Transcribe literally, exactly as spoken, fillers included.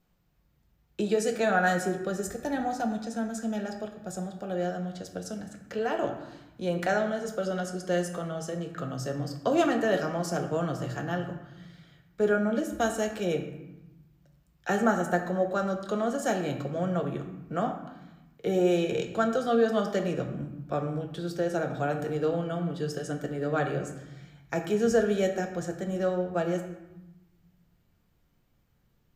Y yo sé que me van a decir, pues es que tenemos a muchas almas gemelas porque pasamos por la vida de muchas personas. Claro, y en cada una de esas personas que ustedes conocen y conocemos, obviamente dejamos algo, nos dejan algo. Pero no les pasa que, es más, hasta como cuando conoces a alguien, como un novio, ¿no? Eh, ¿Cuántos novios no has tenido? Muchos de ustedes a lo mejor han tenido uno, muchos de ustedes han tenido varios. Aquí su servilleta pues ha tenido varias